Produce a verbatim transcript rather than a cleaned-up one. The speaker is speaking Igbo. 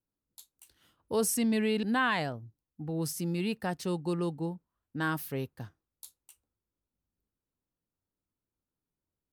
Osimiri Nile bụ osimiri kacha ogologo n'Afrịka.